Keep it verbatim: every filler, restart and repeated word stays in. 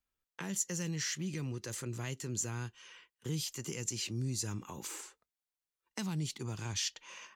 Als er seine Schwiegermutter von weitem sah, richtete er sich mühsam auf. Er war nicht überrascht,